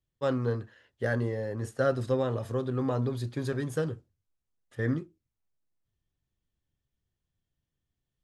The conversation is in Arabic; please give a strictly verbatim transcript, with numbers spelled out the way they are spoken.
طبعا يعني نستهدف طبعا الافراد اللي هم عندهم ستين سبعين سنه، فاهمني؟